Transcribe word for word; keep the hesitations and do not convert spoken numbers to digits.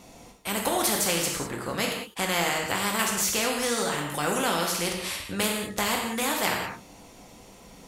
Han er god til at tale til publikum, ikke? Han, er, han har sådan en skævhed, og han vrøvler også lidt, men der er et nærvær.